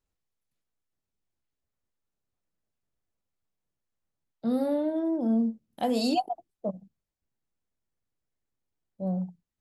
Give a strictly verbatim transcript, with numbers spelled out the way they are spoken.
음, 음. 아니, 이해했어. 어.